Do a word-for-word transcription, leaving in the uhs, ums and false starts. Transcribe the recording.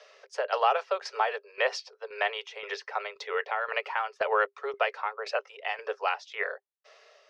said a lot of folks might have missed the many changes coming to retirement accounts that were approved by Congress at the end of last year.